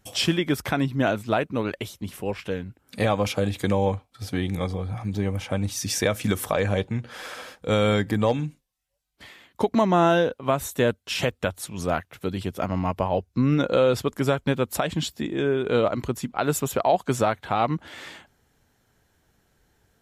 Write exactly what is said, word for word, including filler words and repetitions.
Chilliges kann ich mir als Light Novel echt nicht vorstellen. Ja, wahrscheinlich genau. Deswegen, also haben sie ja wahrscheinlich sich sehr viele Freiheiten äh, genommen. Gucken wir mal, was der Chat dazu sagt, würde ich jetzt einfach mal behaupten. Äh, es wird gesagt, netter Zeichenstil, äh, im Prinzip alles, was wir auch gesagt haben.